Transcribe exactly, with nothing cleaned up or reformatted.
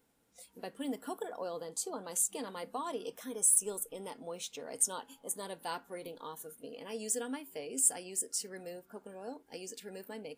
And by putting the coconut oil then too on my skin, on my body, it kind of seals in that moisture. It's not, it's not evaporating off of me. And I use it on my face. I use it to remove coconut oil. I use it to remove my makeup.